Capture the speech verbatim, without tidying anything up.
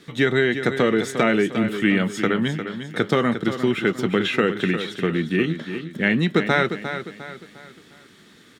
Блогеры, которые стали инфлюенсерами, к которым прислушивается большое количество людей, и они пытаются